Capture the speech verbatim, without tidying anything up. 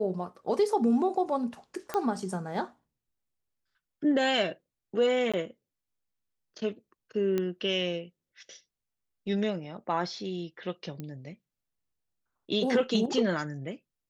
막 어디서 못 먹어보는 독특한 맛이잖아요? 근데 왜 제, 그게 유명해요? 맛이 그렇게 없는데? 이, 어, 그렇게 모르, 있지는 않은데?